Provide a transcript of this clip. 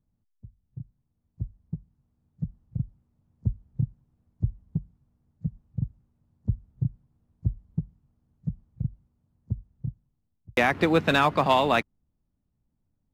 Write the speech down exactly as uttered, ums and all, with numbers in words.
React it with an alcohol like